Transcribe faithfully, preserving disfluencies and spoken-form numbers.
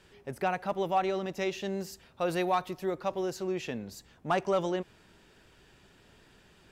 It's got a couple of audio limitations. Jose walked you through a couple of the solutions. Mic level in